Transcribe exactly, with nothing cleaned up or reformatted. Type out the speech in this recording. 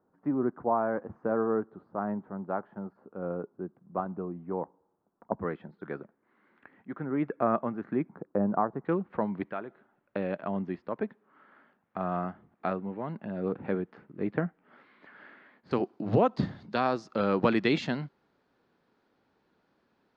still require a server to sign transactions uh, that bundle your operations together. You can read uh, on this link an article from Vitalik uh, on this topic. Uh, I'll move on and I will have it later. So what does uh, validation